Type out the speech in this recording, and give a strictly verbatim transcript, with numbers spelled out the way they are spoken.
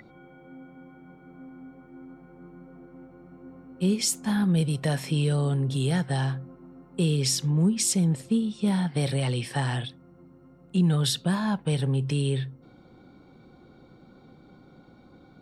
Esta meditación guiada es muy sencilla de realizar y nos va a permitir